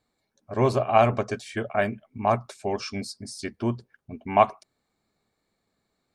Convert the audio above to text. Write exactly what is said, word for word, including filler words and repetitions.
Rosa arbeitet für ein Marktforschungsinstitut und macht